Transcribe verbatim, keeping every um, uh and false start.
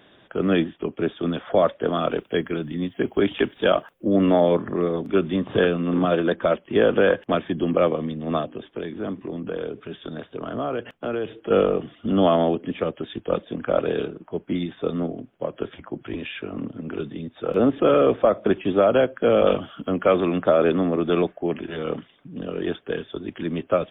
că nu există o presiune foarte mare pe grădinițe, cu excepția unor grădinițe în marile cartiere, cum ar fi Dumbrava Minunată, spre exemplu, unde presiunea este mai mare. În rest, nu am avut niciodată situații în care copiii să nu poată fi cuprinși în, în grădiniță. Însă fac precizarea că în cazul în care numărul de locuri este, să zic, limitat